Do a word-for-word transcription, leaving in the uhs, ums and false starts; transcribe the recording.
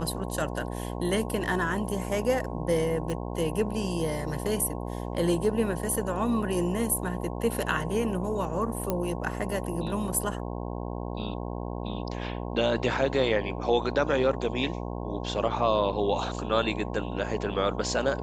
مشروط شرطا، لكن انا عندي حاجه بتجيب لي مفاسد. اللي يجيب لي مفاسد عمر الناس ما هتتفق عليه ان هو عرف ويبقى حاجه تجيب لهم مصلحه. مم. مم. ده دي حاجة يعني، هو ده معيار جميل، وبصراحة هو أقنعني جدا من ناحية المعيار، بس أنا